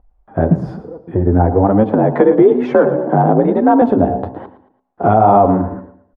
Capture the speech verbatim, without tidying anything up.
That's, he did not go on to mention that. Could it be? Sure. Uh, but he did not mention that. Um,